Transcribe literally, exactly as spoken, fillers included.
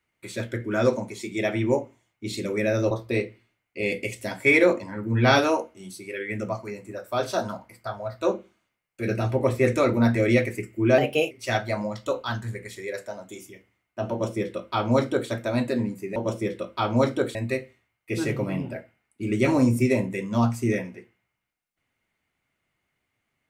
que se ha especulado con que siguiera vivo y si le hubiera dado pasaporte eh, extranjero en algún lado y siguiera viviendo bajo identidad falsa. No, está muerto, pero tampoco es cierto alguna teoría que circula de que ya había muerto antes de que se diera esta noticia. Tampoco es cierto. Ha muerto exactamente en el incidente. Tampoco es cierto. Ha muerto exactamente que se comenta. Y le llamo incidente, no accidente.